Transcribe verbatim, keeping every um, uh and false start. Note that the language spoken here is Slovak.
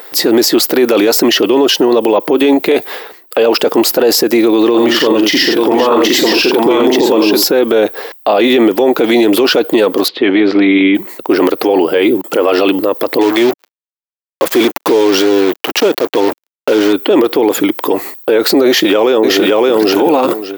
Sme si ju striedali, ja som išiel do nočnej, ona bola po denke a ja už v takom strese tých rozmýšľam, či všetko mám, či som všetko mám, či som v sebe. A ideme vonka, vyniem zo šatne a proste viezli akože mŕtvolu, hej, prevážali na patológiu. A Filipko, že to čo je táto? Že to je mŕtvola, Filipko. A jak som tak ešte ďalej, on ešte ďalej, on že volá,